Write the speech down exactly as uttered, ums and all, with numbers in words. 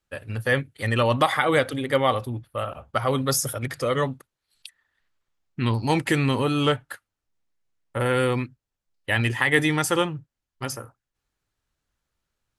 لان فاهم يعني لو وضحها قوي هتقول الاجابه على طول، فبحاول بس اخليك تقرب. م- ممكن نقول لك أم، يعني الحاجه دي مثلا، مثلا